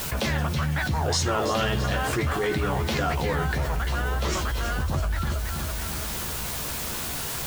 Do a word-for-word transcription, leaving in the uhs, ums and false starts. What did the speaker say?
Listen online at freak radio dot org.